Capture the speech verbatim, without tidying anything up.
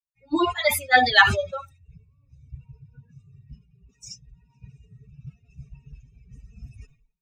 muy parecida al de la foto.